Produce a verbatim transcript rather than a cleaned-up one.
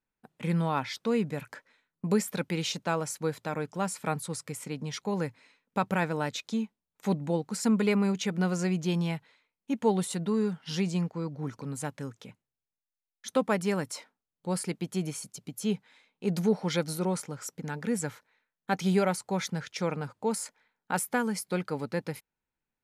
Ренуа Штойберг быстро пересчитала свой второй класс французской средней школы, поправила очки, футболку с эмблемой учебного заведения и полуседую жиденькую гульку на затылке. Что поделать, после пятидесяти пяти и двух уже взрослых спиногрызов от ее роскошных черных кос осталось только вот это